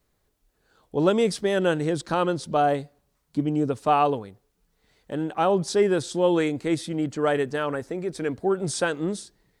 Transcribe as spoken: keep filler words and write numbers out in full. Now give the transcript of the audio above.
Well, let me expand on his comments by giving you the following. And I'll say this slowly in case you need to write it down. I think it's an important sentence.